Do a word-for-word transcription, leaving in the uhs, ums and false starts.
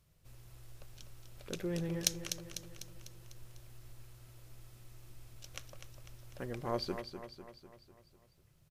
Did I do anything here? I can pause it.